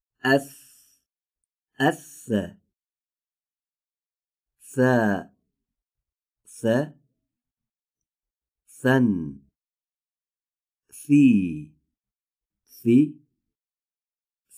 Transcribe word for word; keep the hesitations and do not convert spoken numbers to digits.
أس أس سا س سن سي سي